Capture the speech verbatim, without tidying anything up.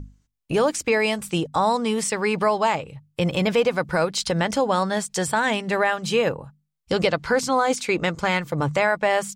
You'll experience the all-new Cerebral Way, an innovative approach to mental wellness designed around you. You'll get a personalized treatment plan from a therapist,